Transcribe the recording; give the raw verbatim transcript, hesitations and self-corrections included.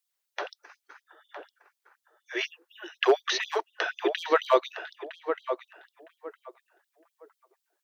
Vinden tok seg opp utover dagen.